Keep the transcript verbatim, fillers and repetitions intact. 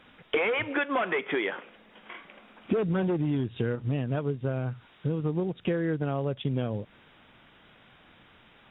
Abe, good Monday to you. Good Monday to you, sir. Man, that was uh, that was a little scarier than I'll let you know.